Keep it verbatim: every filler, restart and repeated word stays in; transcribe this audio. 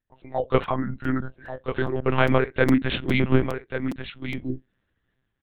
موقفها من فيلم موقف اوبنهايمر تم تشويهه تم تشويهه